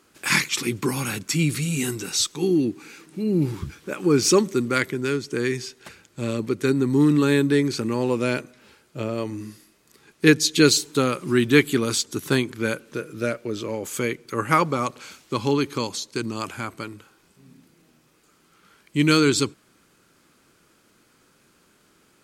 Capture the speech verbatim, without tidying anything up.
actually brought a T V into school. Ooh, that was something back in those days. Uh, but then the moon landings and all of that. Um, it's just uh, ridiculous to think that, that that was all faked. Or how about the Holocaust did not happen? You know, there's a